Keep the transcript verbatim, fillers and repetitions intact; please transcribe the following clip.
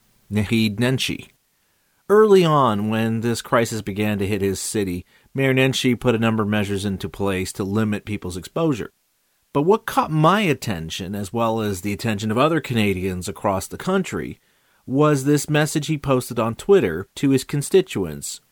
Nahid Nenshi. Early on, when this crisis began to hit his city, Mayor Nenshi put a number of measures into place to limit people's exposure. But what caught my attention, as well as the attention of other Canadians across the country, was this message he posted on Twitter to his constituents,